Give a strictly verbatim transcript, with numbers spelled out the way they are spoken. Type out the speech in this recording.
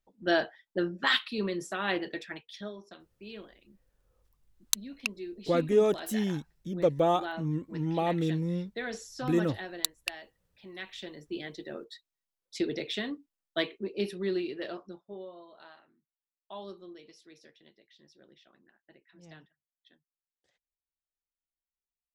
the the vacuum inside that they're trying to kill some feeling. You can do you can plug that with love, with connection. There is so much evidence that connection is the antidote to addiction. Like it's really the the whole um, all of the latest research in addiction is really showing that that it comes yeah. down to connection.